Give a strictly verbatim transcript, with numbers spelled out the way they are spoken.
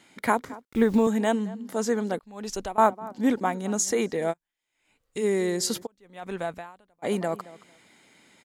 kapløb mod hinanden, for at se, hvem der kom hurtigst. Og der var vildt mange inde at se det, og øh, så spurgte de, om jeg ville være vært, og der var en, der var